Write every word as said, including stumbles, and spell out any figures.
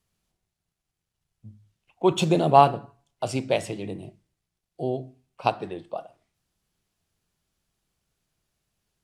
कुछ दिनों बाद असी पैसे जिहड़े ने वो खाते दे विच पा दांगे।